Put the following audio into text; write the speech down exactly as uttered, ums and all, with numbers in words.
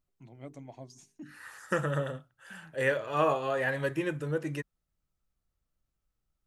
دمياط المحافظة. هي اه اه يعني مدينة دمياط الجديدة.